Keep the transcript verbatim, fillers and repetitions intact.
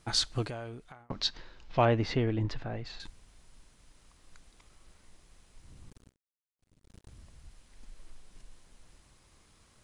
will go out via the serial interface.